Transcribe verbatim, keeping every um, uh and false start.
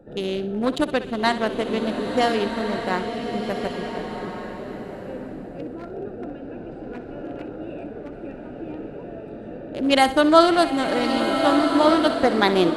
que mucho personal va a ser beneficiado y eso nos da mucha satisfacción. Mira, son módulos, son módulos permanentes.